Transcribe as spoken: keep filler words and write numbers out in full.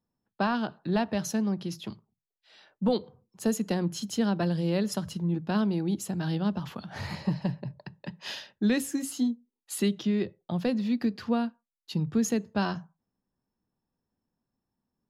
par la personne en question. Bon, ça c'était un petit tir à balles réelles sorti de nulle part, mais oui, ça m'arrivera parfois. Le souci, c'est que, en fait, vu que toi, tu ne possèdes pas